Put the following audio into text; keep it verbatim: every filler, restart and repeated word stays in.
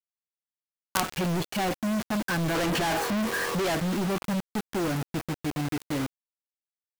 Abhängigkeiten von anderen Klassen werden über Konzessoren zur Verfügung gestellt.